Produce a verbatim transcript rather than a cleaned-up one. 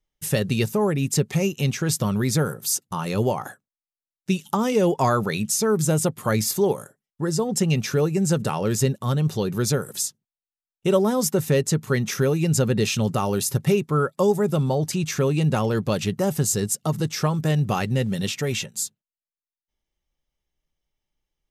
Fed the authority to pay interest on reserves, I O R. The I O R rate serves as a price floor, resulting in trillions of dollars in unemployed reserves. It allows the Fed to print trillions of additional dollars to paper over the multi-trillion dollar budget deficits of the Trump and Biden administrations.